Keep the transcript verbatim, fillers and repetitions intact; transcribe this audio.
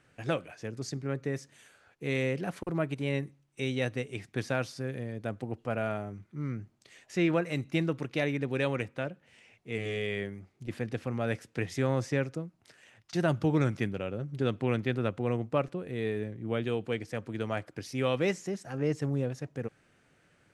las locas, ¿cierto? Simplemente es eh, la forma que tienen ellas de expresarse, eh, tampoco es para... Mm. Sí, igual entiendo por qué a alguien le podría molestar, eh, diferentes formas de expresión, ¿cierto? Yo tampoco lo entiendo, la verdad. Yo tampoco lo entiendo, tampoco lo comparto. Eh, igual yo puede que sea un poquito más expresivo a veces, a veces, muy a veces, pero